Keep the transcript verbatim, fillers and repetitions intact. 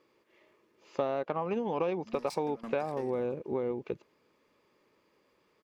فكانوا عاملينه من قريب وافتتحوا بس كده انا وبتاع متخيل. و... و... وكده.